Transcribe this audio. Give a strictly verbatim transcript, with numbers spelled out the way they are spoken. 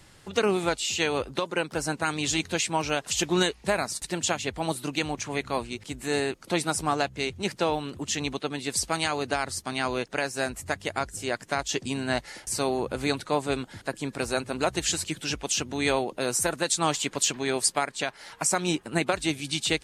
obdarowywać się dobrem, prezentami, jeżeli ktoś może, szczególnie teraz, w tym czasie, pomóc drugiemu człowiekowi, kiedy ktoś z nas ma lepiej, niech to uczyni, bo to będzie wspaniały dar, wspaniały prezent. Takie akcje jak ta czy inne są wyjątkowym takim prezentem dla tych wszystkich, którzy potrzebują serdeczności, potrzebują wsparcia, a sami najbardziej widzicie,